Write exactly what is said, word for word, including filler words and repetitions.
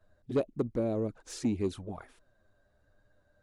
Let the bearer see his wife.